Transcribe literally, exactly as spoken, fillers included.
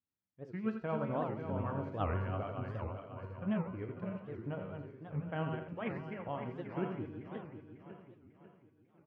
As he was telling all the flowers about himself, Pinocchio touched his nose and found it twice as long as it should be.